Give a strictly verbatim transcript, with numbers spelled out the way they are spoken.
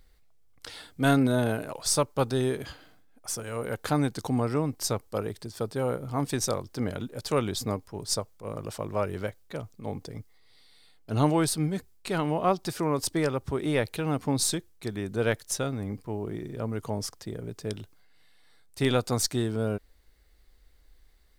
Men ja, Zappa, det, alltså jag, jag kan inte komma runt Zappa riktigt för att jag, han finns alltid med. Jag tror jag lyssnar på Zappa i alla fall varje vecka, någonting. Men han var ju så mycket, han var alltid från att spela på ekrarna på en cykel i direktsändning på i amerikansk tv till, till att han skriver